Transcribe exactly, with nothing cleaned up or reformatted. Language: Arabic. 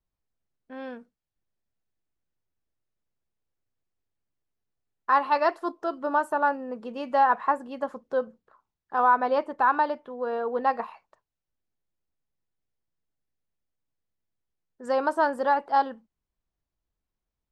امم. على حاجات في الطب مثلا جديدة، ابحاث جديدة في الطب، او عمليات اتعملت و... ونجحت. زي مثلا زراعة قلب.